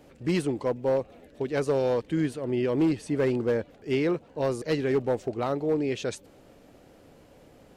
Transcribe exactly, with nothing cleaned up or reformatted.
Bízunk abba, hogy ez a tűz, ami a mi szíveinkbe él, az egyre jobban fog lángolni, és ezt